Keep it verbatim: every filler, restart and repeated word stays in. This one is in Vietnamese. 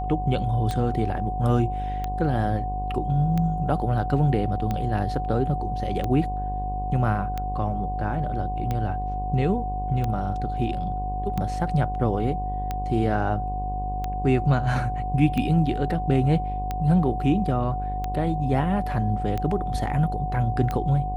Lúc nhận hồ sơ thì lại một nơi. Tức là cũng đó cũng là cái vấn đề mà tôi nghĩ là sắp tới nó cũng sẽ giải quyết. Nhưng mà còn một cái nữa là kiểu như là nếu như mà thực hiện lúc mà sát nhập rồi ấy, thì à, việc mà di chuyển giữa các bên ấy nó cũng khiến cho cái giá thành về cái bất động sản nó cũng tăng kinh khủng ấy.